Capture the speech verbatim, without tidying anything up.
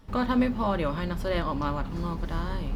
ก็ถ้าไม่พอเดี๋ยวให้นักแสดงออกมาวัดข้างนอกก็ได้